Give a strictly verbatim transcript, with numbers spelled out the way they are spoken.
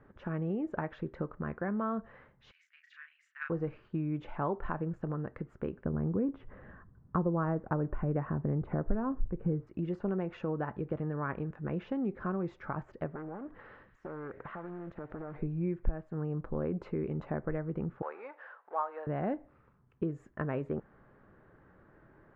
Chinese. I actually took my grandma. She speaks Chinese. That was a huge help, having someone that could speak the language. Otherwise, I would pay to have an interpreter, because you just want to make sure that you're getting the right information. You can't always trust everyone. So having an interpreter who you've personally employed to interpret everything for you while you're there is amazing.